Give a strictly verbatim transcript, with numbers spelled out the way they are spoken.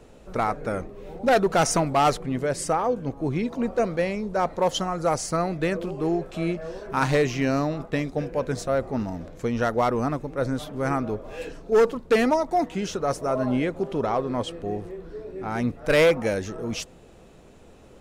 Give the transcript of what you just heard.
Trata da educação básica universal no currículo e também da profissionalização dentro do que a região tem como potencial econômico. Foi em Jaguaruana com a presença do governador. O outro tema é uma conquista da cidadania cultural do nosso povo. A entrega, o